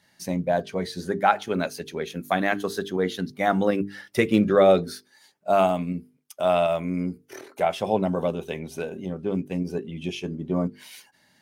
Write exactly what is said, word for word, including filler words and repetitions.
same bad choices that got you in that situation, financial situations, gambling, taking drugs, um, um, gosh, a whole number of other things that, you know, doing things that you just shouldn't be doing.